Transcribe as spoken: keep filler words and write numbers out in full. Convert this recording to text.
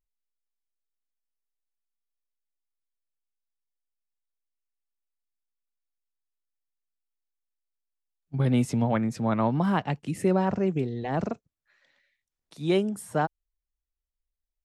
Buenísimo, buenísimo. Bueno, vamos a, aquí se va a revelar quién sabe